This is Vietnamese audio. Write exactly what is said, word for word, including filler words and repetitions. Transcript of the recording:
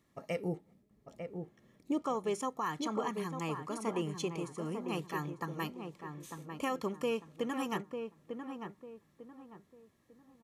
hoặc e u. Hoặc e u. Nhu cầu về rau quả trong bữa ăn hàng ngày của các gia đình trên thế giới ngày càng tăng mạnh. Theo thống kê, từ năm hai nghìn